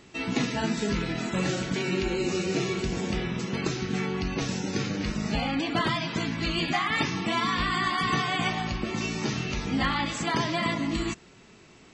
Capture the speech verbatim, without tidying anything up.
Anybody could be that guy. Not as young as